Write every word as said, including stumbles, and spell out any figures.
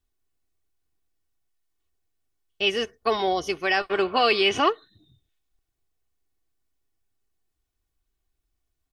Eso es como si fuera brujo y eso.